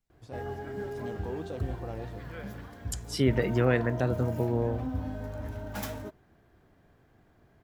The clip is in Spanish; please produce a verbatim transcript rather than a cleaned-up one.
Señor coach, hay que mejorar eso. Sí, yo el mental lo tengo un poco...